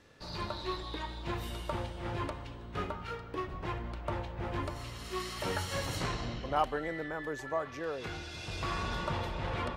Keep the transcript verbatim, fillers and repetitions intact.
We'll now bring in the members of our jury.